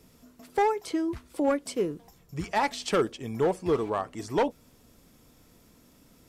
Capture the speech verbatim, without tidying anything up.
four two four two. The Acts Church in North Little Rock is located